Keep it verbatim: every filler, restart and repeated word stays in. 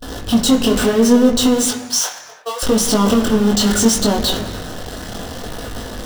He took it razor to his lips. Both were startled when the Texas dead.